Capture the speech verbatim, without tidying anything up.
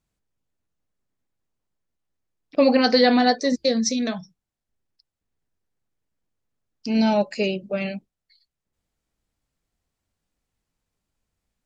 Como que no te llama la atención, sí, no. No, ok, bueno.